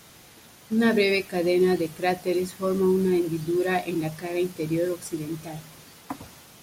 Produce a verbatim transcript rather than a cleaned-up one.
Una breve cadena de cráteres forma una hendidura en la cara interior occidental.